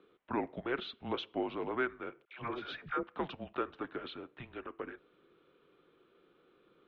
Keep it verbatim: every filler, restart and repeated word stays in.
però el comerç les posa a la venda i la necessitat que els voltants de casa tinguen aparent.